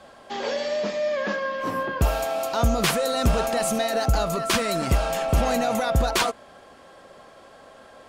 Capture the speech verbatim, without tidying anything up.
I'm a villain, but that's matter of opinion. Point a rapper out.